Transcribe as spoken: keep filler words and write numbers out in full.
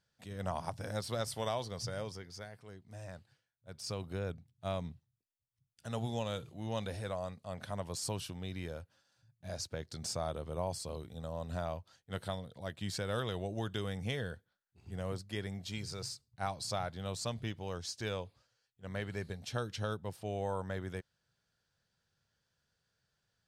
You know, that's that's what I was gonna say. That was exactly, man. That's so good. Um, I know we want to we wanted to hit on on kind of a social media aspect inside of it, also. You know, on how you know, kind of like you said earlier, what we're doing here, you know, is getting Jesus outside. You know, some people are still, you know, maybe they've been church hurt before, or maybe they